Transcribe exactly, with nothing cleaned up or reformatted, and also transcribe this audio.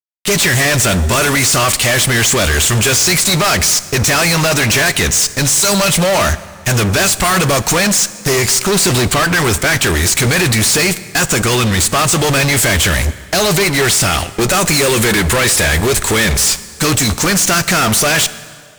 Get your hands on buttery soft cashmere sweaters from just sixty bucks, Italian leather jackets, and so much more. And the best part about Quince, they exclusively partner with factories committed to safe, ethical, and responsible manufacturing. Elevate your style without the elevated price tag with Quince. Go to quince dot com slash